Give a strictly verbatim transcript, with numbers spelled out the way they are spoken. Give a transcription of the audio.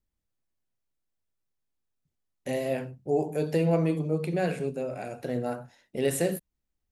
É, o- eu tenho um amigo meu que me ajuda a treinar. Ele sempre